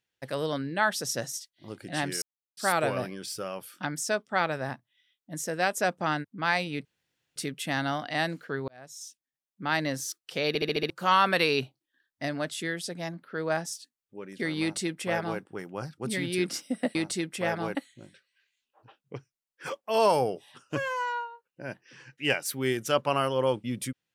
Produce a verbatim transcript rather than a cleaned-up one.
like a little narcissist. Look at and you. I'm so proud Spoiling of it. yourself. I'm so proud of that. And so that's up on my YouTube channel and Crew West. Mine is Katie Comedy. And what's yours again? Crew West? What are you Your YouTube about? channel? Wait, wait, what? What's Your YouTube? YouTube, YouTube channel? Wait, wait, wait. Oh. Yes, we it's up on our little YouTube